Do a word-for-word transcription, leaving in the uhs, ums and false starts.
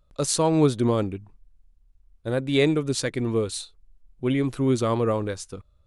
A song was demanded, and at the end of the second verse, William threw his arm around Esther.